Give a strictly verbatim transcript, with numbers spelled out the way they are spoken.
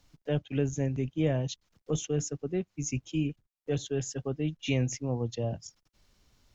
در طول زندگی‌اش با سوء استفاده فیزیکی یا سوء استفاده جنسی مواجه است.